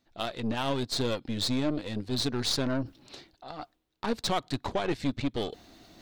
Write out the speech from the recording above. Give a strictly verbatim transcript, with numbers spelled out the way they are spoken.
uh, and now it's a museum and visitor center. Uh, I've talked to quite a few people